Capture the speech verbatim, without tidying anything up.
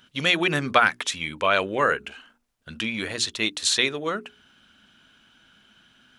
You may win him back to you by a word. And do you hesitate to say the word?